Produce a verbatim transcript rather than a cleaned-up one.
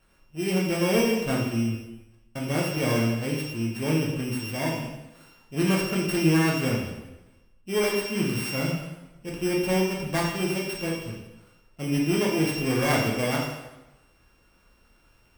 We have done all to come here, and as we are in haste to join the prince's army, we must continue our journey. You will excuse us, sir, yet we are told that the battle is expected, and we do not wish to arrive at the last